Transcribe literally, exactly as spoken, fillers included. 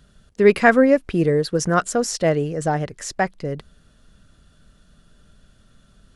The recovery of Peters was not so steady as I had expected.